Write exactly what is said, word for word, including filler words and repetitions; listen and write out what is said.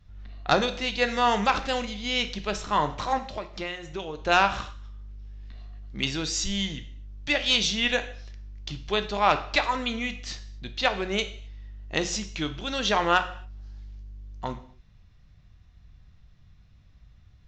A noter également Martin Olivier qui passera en trente-trois quinze de retard. Mais aussi Perrier Gilles qui pointera à quarante minutes de Pierre Benet. Ainsi que Bruno Germain en